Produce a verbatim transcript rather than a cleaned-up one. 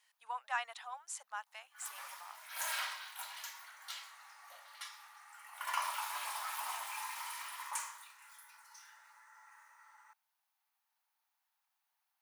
You won't dine at home? Said Matvey, seeing him off.